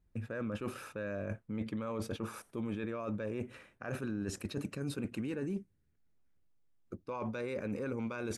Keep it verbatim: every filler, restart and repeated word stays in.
فاهم، اشوف آه، ميكي ماوس، اشوف توم وجيري، واقعد بقى ايه، عارف السكتشات الكانسون الكبيره دي، تقعد بقى ايه انقلهم بقى